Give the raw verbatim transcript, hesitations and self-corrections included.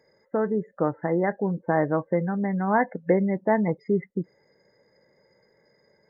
Zorizko saiakuntza edo fenomenoak benetan existitzen dira.